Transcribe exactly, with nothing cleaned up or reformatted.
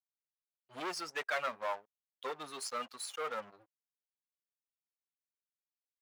Risos de carnaval, todos os santos chorando.